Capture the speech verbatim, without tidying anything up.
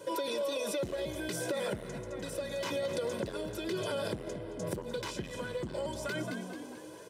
So you think it's a rising star? This like a year down, down to your heart. From the tree by the outside.